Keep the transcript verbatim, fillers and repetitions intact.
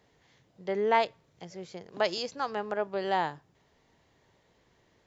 the light exhibition but it's not memorable lah